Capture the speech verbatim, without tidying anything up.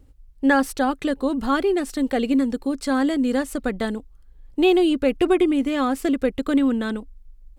నా స్టాక్లకు భారీ నష్టం కలిగినందుకు చాలా నిరాశపడ్డాను. నేను ఈ పెట్టుబడి మీదే ఆశలు పెట్టుకొని ఉన్నాను.